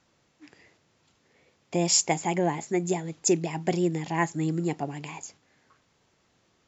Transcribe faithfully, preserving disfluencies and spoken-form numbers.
ты что согласна делать тебя брина разные мне помогать